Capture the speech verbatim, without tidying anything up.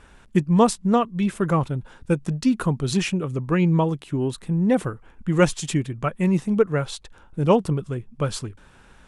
It must not be forgotten that the decomposition of the brain molecules can never be restituted by anything but rest, and ultimately by sleep.